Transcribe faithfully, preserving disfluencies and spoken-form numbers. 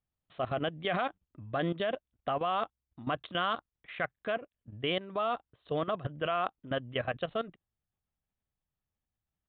सः नद्यः बञ्जर, तवा, मच्ना, शक्कर, देन्वा, सोनभद्रा नद्यः च सन्ति।